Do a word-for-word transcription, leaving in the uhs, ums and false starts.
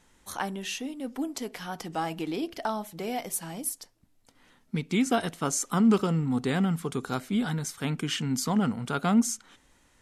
eine schöne bunte Karte beigelegt, auf der es heißt: Mit dieser etwas anderen modernen Fotografie eines fränkischen Sonnenuntergangs